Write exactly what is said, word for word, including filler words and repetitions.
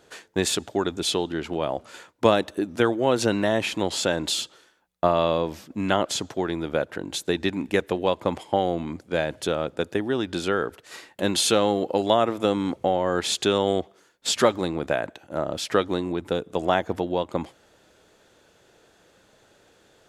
They supported the soldiers well. But there was a national sense of not supporting the veterans. They didn't get the welcome home that uh, that they really deserved. And so a lot of them are still struggling with that, uh, struggling with the, the lack of a welcome